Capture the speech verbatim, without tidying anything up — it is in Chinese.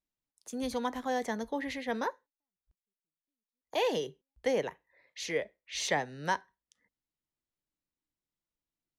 今天熊猫太后要讲的故事是什么？哎，对了，是什么？